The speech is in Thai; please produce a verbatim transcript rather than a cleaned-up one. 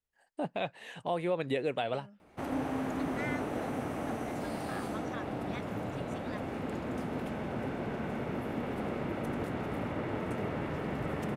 อ้อคิดว่ามันเยอะเกินไปปะล่ะ เออมันน่าเบื่อกับกระชากปากบางข่าวอย่างเงี้ยจริงๆแหละ